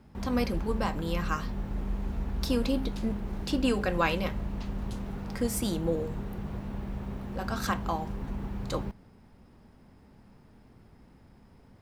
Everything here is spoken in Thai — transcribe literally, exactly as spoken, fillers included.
ทำไมถึงพูดแบบนี้อะคะคิวที่ที่ดิวกันไว้เนี่ยคือสี่โมงแล้วก็คัดออฟจบ